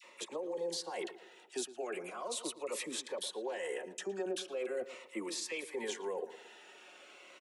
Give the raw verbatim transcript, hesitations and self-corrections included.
There was no one in sight. His boarding house was but a few steps away, and two minutes later, he was safe in his room.